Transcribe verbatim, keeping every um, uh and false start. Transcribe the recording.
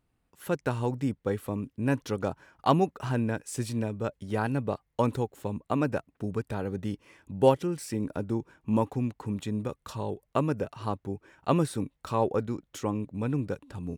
ꯐꯠꯇ ꯍꯥꯎꯗꯤ ꯄꯩꯐꯝ ꯅꯠꯇ꯭ꯔꯒ ꯑꯃꯨꯛ ꯍꯟꯅ ꯁꯤꯖꯤꯟꯅꯕ ꯌꯥꯅꯕ ꯑꯣꯟꯊꯣꯛꯐꯝ ꯑꯃꯗ ꯄꯨꯕ ꯇꯥꯔꯕꯗꯤ ꯕꯣꯇꯜꯁꯤꯡ ꯑꯗꯨ ꯃꯈꯨꯝ ꯈꯨꯝꯖꯤꯟꯕ ꯈꯥꯎ ꯑꯃꯗ ꯍꯥꯞꯄꯨ ꯑꯃꯁꯨꯡ ꯈꯥꯎ ꯑꯗꯨ ꯇ꯭ꯔꯪꯛ ꯃꯅꯨꯡꯗ ꯊꯝꯃꯨ꯫